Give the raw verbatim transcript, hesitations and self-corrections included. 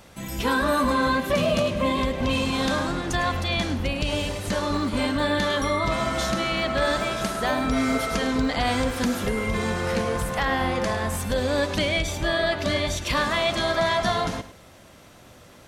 Come on, flyg med mir und auf dem Weg zum Himmel hoch schwebe ich sanft im Elfenflug. Ist all das wirklich Wirklichkeit oder doch